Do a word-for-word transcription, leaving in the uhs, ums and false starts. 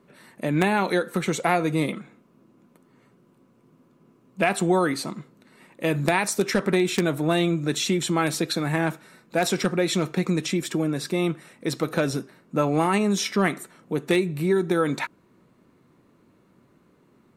And now Eric Fisher's out of the game. That's worrisome. And that's the trepidation of laying the Chiefs minus six and a half. That's the trepidation of picking the Chiefs to win this game, is because the Lions' strength, what they geared their entire